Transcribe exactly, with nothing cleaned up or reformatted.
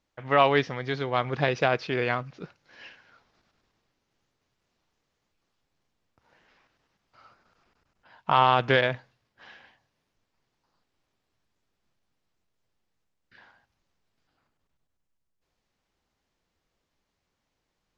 不知道为什么就是玩不太下去的样子。啊，对。